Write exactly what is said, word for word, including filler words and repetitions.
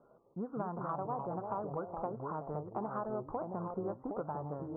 You've learned how to identify workplace hazards and how to report them to your supervisor.